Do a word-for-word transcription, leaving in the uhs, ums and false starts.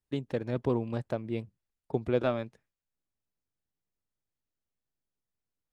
de internet por un mes también, completamente.